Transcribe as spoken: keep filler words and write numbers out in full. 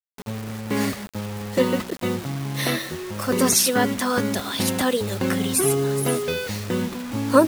今年はとうとう一人のクリスマス。本